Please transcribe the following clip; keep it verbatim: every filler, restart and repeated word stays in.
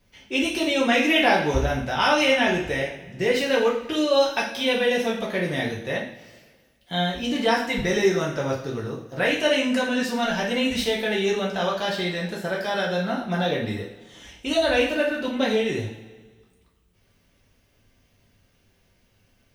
ಇದಕ್ಕೆ ನೀವು ಮೈಗ್ರೇಟ್ ಆಗ್ಬೋದಂತ. ಆಗ ಏನಾಗುತ್ತೆ, ದೇಶದ ಒಟ್ಟು ಅಕ್ಕಿಯ ಬೆಲೆ ಸ್ವಲ್ಪ ಕಡಿಮೆ ಆಗುತ್ತೆ. ಇದು ಜಾಸ್ತಿ ಬೆಲೆ ಇರುವಂಥ ವಸ್ತುಗಳು, ರೈತರ ಇನ್ಕಮಲ್ಲಿ ಸುಮಾರು ಹದಿನೈದು ಶೇಕಡ ಏರುವಂಥ ಅವಕಾಶ ಇದೆ ಅಂತ ಸರ್ಕಾರ ಅದನ್ನು ಮನಗಂಡಿದೆ. ಇದನ್ನು ರೈತರ ಹತ್ರ ತುಂಬ ಹೇಳಿದೆ.